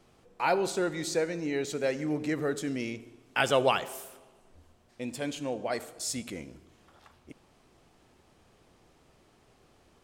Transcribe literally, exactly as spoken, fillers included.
I will serve you seven years so that you will give her to me as a wife. Intentional wife seeking.